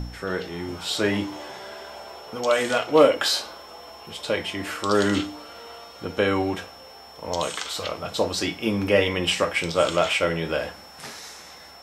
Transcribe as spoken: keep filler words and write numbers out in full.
through it, you will see the way that works. Just takes you through the build like so. That's obviously in-game instructions that that's showing you there.